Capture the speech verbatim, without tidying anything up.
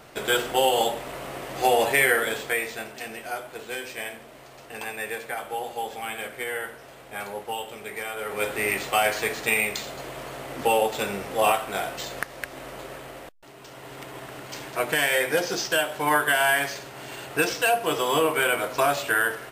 This bolt hole here is facing in the up position, and then they just got bolt holes lined up here, and we'll bolt them together with these five sixteenths bolts and lock nuts. Okay, this is step four, guys. This step was a little bit of a cluster.